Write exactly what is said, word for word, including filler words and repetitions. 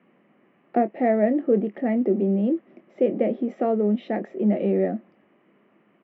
A parent, who declined to be named, said that he saw loan sharks in the area.